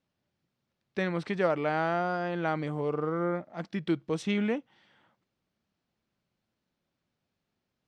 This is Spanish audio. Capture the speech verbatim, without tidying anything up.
tenemos que llevarla en la mejor actitud posible,